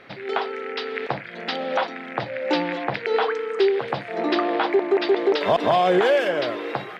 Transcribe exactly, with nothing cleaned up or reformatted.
Oh, oh yeah.